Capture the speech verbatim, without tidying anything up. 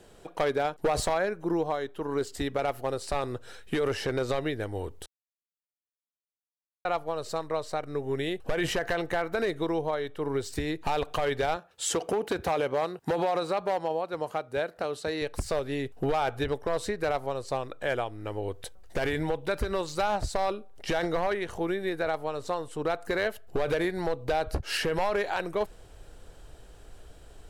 القاعده و سایر گروه‌های تروریستی بر افغانستان یورش نظامی نمود. در افغانستان را سرنگونی و ریشه‌کن کردن گروه‌های تروریستی، القاعده، سقوط طالبان، مبارزه با مواد مخدر، توسعه اقتصادی و دموکراسی در افغانستان اعلام نمود. در این مدت نوزده سال جنگ‌های خونینی در افغانستان صورت گرفت و در این مدت شمار انگفت